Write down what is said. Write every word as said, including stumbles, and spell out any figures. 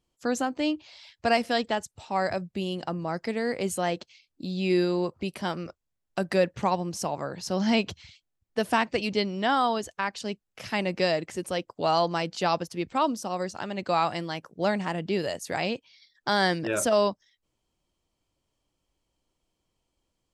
for something. But I feel like that's part of being a marketer, is like you become a good problem solver. So like the fact that you didn't know is actually kind of good, because it's like, well, my job is to be a problem solver, so I'm going to go out and like learn how to do this, right? Um, yeah. So